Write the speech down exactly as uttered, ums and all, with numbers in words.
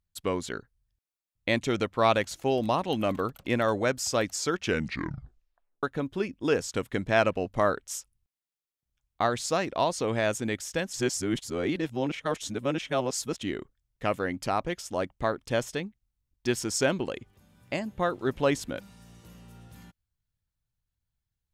Exposer. Enter the product's full model number in our website search engine for a complete list of compatible parts. Our site also has an extensive covering topics like part testing, disassembly, and part replacement.